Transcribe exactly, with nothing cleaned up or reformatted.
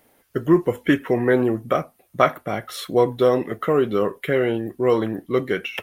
A group of people, many with backpacks, walk down a corridor carrying rolling luggage.